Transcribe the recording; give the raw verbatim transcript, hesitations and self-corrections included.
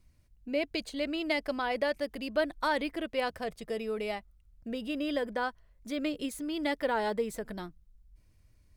में पिछले म्हीनै कमाए दा तकरीबन हर इक रपेआ खर्च करी ओड़ेआ ऐ। मिगी निं लगदा जे में इस म्हीनै कराया देई सकनां।